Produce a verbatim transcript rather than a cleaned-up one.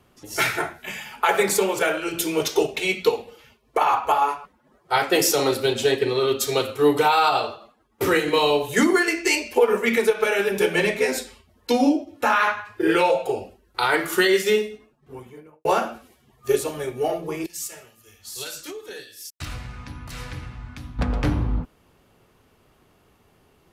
I think someone's had a little too much coquito, Papa. I think someone's been drinking a little too much Brugal, Primo. You really think Puerto Ricans are better than Dominicans? Tú ta loco. I'm crazy? Well, you know what? There's only one way to settle this. Let's do this.